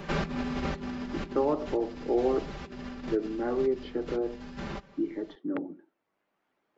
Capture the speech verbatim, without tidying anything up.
He thought of all the myriad shepherds he had known.